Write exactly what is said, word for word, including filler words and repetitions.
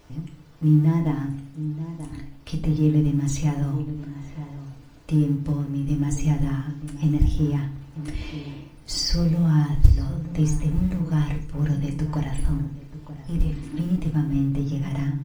ni nada, ni nada que te lleve demasiado, demasiado tiempo ni demasiada energía. Solo hazlo desde un lugar puro de tu corazón y definitivamente llegará.